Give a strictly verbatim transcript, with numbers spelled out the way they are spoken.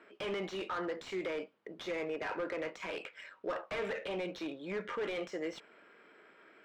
energy on the two-day journey that we're going to take. Whatever energy you put into this